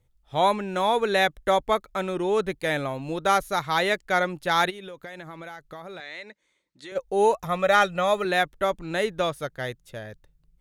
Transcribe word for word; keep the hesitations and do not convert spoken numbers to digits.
हम नव लैपटॉपक अनुरोध कयलहुँ मुदा सहायक कर्मचारी लोकनि हमरा कहलनि जे ओ हमरा नव लैपटॉप नहि दऽ सकैत छथि।